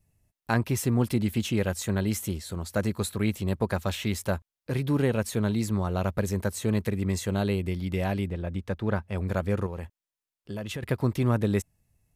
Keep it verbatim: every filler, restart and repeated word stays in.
Anche se molti edifici razionalisti sono stati costruiti in epoca fascista, ridurre il razionalismo alla rappresentazione tridimensionale degli ideali della dittatura è un grave errore. La ricerca continua delle